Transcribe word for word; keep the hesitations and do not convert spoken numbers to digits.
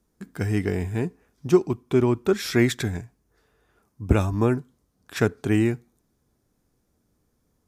कहे गए हैं जो उत्तरोत्तर श्रेष्ठ हैं। ब्राह्मण, क्षत्रिय,